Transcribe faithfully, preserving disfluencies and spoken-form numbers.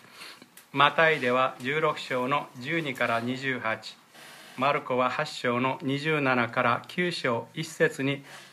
マタイではじゅうろく章のじゅうにからにじゅうはち、マルコははち章のにじゅうななからきゅう章いち節に